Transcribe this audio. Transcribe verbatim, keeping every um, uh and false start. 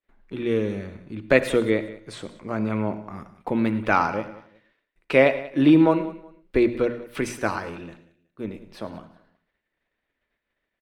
il, il pezzo che adesso lo andiamo a commentare, che è Lemon Pepper Freestyle. Quindi insomma